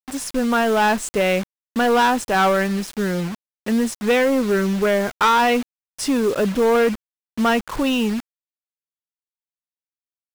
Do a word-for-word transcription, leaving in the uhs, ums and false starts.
to spend my last day, my last hour in this room, in this very room where I, too, adored my queen.